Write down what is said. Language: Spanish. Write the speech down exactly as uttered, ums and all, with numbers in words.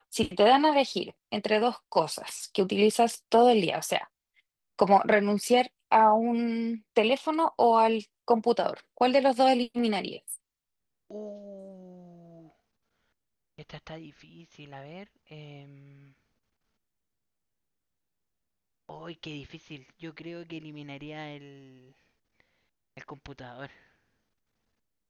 Si te dan a elegir entre dos cosas que utilizas todo el día, o sea, como renunciar a un teléfono o al computador, ¿cuál de los dos eliminarías? Uh, esta está difícil, a ver. Eh... Uy, qué difícil. Yo creo que eliminaría el, el computador.